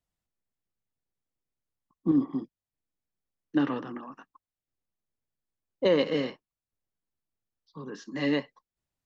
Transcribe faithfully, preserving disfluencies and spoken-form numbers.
うん、うん。なるほど、なるほど。ええ、ええ、そうですね。